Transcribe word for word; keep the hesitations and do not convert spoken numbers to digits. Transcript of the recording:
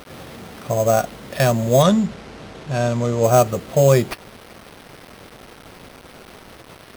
Call that M one, and we will have the pulley